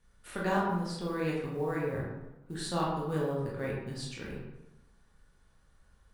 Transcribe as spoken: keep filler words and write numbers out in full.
forgotten the story of the warrior who sought the will of the Great Mystery.